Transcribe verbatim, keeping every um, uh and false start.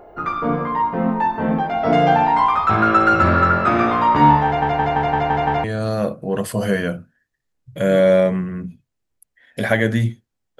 ورفاهية. أم، الحاجة دي